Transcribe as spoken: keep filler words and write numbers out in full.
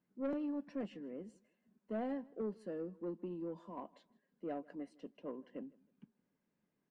Where your treasure is, there also will be your heart, the alchemist had told him.